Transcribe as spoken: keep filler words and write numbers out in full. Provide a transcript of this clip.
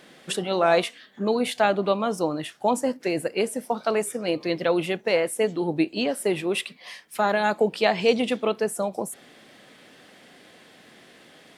de Lilás, no estado do Amazonas. Com certeza, esse fortalecimento entre a U G P E, Sedurb e a Sejusc fará com que a rede de proteção consiga